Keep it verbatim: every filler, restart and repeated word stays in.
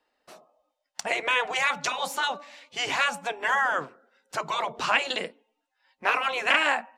Amen. We have Joseph. He has the nerve to go to Pilate. Not only that,